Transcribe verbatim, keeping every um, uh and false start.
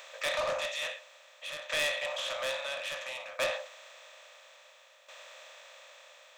Et comment te dire, j'ai fait une semaine, j'ai fait une bête.